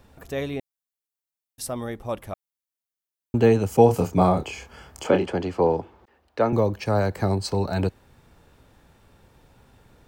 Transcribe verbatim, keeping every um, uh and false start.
Daily Summary Podcast. Monday, the fourth of March, twenty twenty-four. Dungog Shire Council and